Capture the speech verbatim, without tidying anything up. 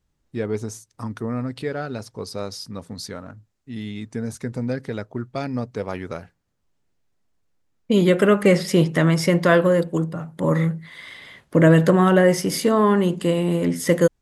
Y a veces, aunque uno no quiera, las cosas no funcionan. Y tienes que entender que la culpa no te va a ayudar. Y yo creo que sí, también siento algo de culpa por, por haber tomado la decisión y que él se quedó